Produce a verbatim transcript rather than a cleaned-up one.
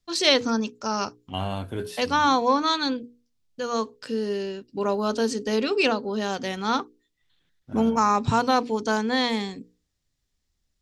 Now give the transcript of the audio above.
도시에 사니까 아, 그렇지. 내가 원하는 내가 그 뭐라고 해야 되지? 내륙이라고 해야 되나? 아, 뭔가 바다보다는